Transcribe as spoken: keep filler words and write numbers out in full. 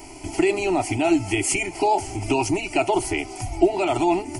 Premio Nacional de Circo dos mil catorce, un galardón